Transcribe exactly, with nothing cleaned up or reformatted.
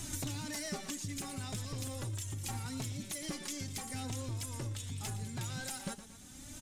सारे खुशी मनाओ, साईं के गीत गाओ।